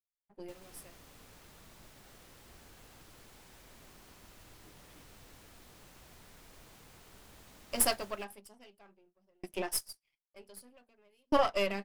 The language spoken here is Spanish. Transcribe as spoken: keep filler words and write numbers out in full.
pudieron hacer. Exacto, por las fechas del camping, pues de las clases. Entonces lo que me dijo era